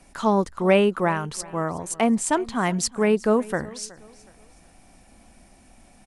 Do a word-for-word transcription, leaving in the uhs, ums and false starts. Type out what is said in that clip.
called gray ground squirrels and sometimes gray gophers.